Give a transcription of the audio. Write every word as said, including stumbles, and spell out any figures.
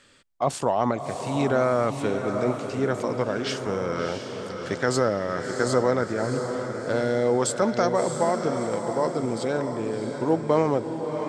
أفرع عمل كثيرة في بلدان كتيرة، فأقدر أعيش في في كذا في كذا بلد يعني. أه واستمتع بقى ببعض ال- ببعض المزايا اللي ربما